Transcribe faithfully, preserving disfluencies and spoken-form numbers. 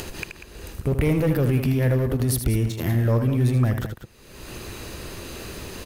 To obtain the recovery key, head over to this page and log in using Microsoft.